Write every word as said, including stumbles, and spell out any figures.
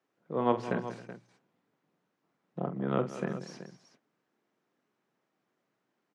Ou novecentos? Não, mil e novecentos.